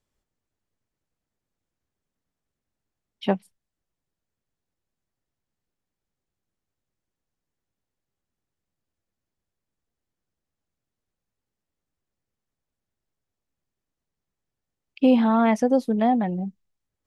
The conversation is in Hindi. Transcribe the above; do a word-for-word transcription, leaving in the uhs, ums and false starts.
अच्छा। कि हाँ, ऐसा तो सुना है मैंने।